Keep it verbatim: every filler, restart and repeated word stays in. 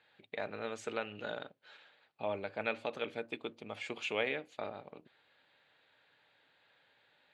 يعني أنا مثلًا هاقول لك، أنا الفترة اللي فاتت دي كنت مفشوخ شوية ف